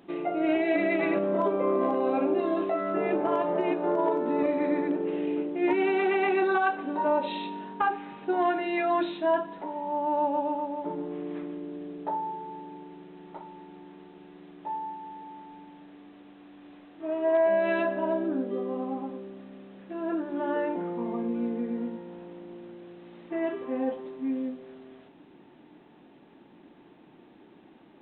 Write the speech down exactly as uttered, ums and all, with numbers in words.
et son corps ne s'est pas défendu, et la cloche a sonné au château. C'est alors que l'inconnu s'est perdu.